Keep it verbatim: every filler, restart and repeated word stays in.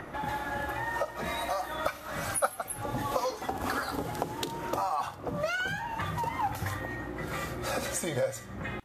See you guys.